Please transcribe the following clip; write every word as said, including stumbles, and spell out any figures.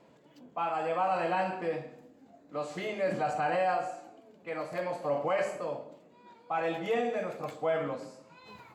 para llevar adelante los fines, las tareas que nos hemos propuesto para el bien de nuestros pueblos.